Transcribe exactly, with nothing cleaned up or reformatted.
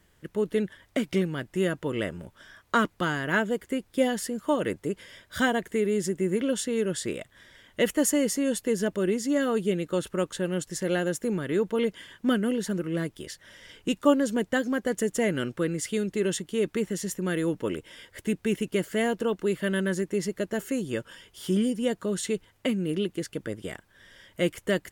Πούτιν εγκληματία πολέμου. Απαράδεκτη και ασυγχώρητη χαρακτηρίζει τη δήλωση η Ρωσία. Έφτασε αισίως στη Ζαπορίζια ο Γενικός Πρόξενος της Ελλάδας στη Μαριούπολη, Μανώλης Ανδρουλάκης. Εικόνες με τάγματα Τσετσένων που ενισχύουν τη ρωσική επίθεση στη Μαριούπολη. Χτυπήθηκε θέατρο που είχαν αναζητήσει καταφύγιο. χίλια διακόσιοι ενήλικες και παιδιά. Εκτακτή